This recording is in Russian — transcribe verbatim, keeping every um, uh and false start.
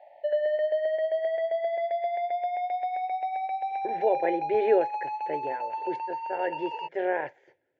Во поле березка стояла, хуй сосала десять раз.